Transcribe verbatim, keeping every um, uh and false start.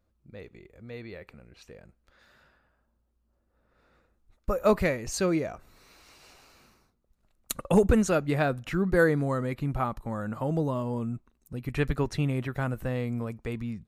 maybe, maybe I can understand. But okay, so yeah. Opens up, you have Drew Barrymore making popcorn, Home Alone, like your typical teenager kind of thing, like baby